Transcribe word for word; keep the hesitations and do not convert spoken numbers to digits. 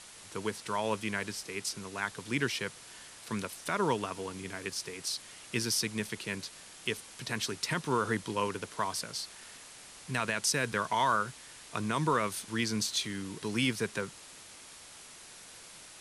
the withdrawal of the United States and the lack of leadership from the federal level in the United States is a significant, if potentially temporary, blow to the process. Now, that said, there are a number of reasons to believe that the